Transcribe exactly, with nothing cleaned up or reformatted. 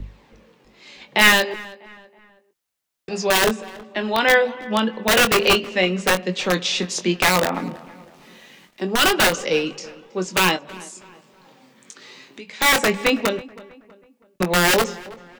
And was, and one are, one, what are the eight things that the church should speak out on? And one of those eight was violence. Because I think when the world,